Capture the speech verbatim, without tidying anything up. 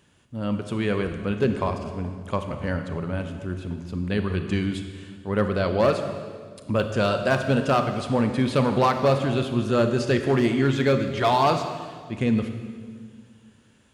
Um, but so we, yeah, we had, but it didn't cost us. It cost my parents, I would imagine, through some, some neighborhood dues or whatever that was. But uh, that's been a topic this morning too. Summer blockbusters. This was uh, this day forty-eight years ago that Jaws became the